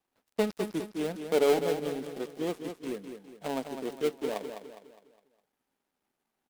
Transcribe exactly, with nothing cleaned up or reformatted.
són suficients per a una administració eficient en la situació actual.